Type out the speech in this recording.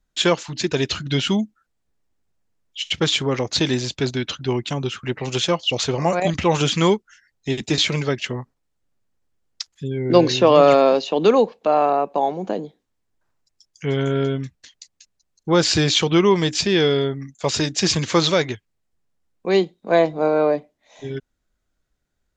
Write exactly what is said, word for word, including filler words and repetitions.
surf où tu sais, t'as les trucs dessous. Je sais pas si tu vois, genre, tu sais, les espèces de trucs de requins dessous les planches de surf. Genre, c'est vraiment Ouais. une planche de snow et t'es sur une vague, tu vois. Et, Donc euh, sur, non, du coup, euh, sur de l'eau, pas, pas en montagne. euh, ouais, c'est sur de l'eau, mais tu sais, euh, enfin, c'est, tu sais, c'est une fausse vague. Oui, ouais, ouais, ouais, ouais. Euh,